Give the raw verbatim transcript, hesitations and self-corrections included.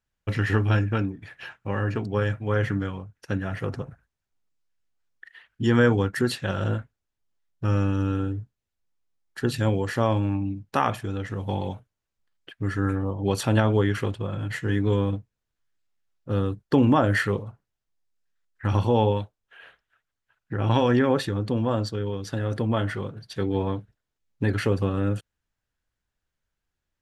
我只是问问你，而且我也我也是没有参加社团，因为我之前，呃，之前我上大学的时候，就是我参加过一个社团，是一个呃动漫社，然后然后因为我喜欢动漫，所以我参加了动漫社，结果那个社团